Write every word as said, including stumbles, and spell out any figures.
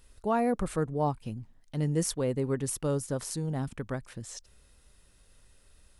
Squire preferred walking, and in this way they were disposed of soon after breakfast.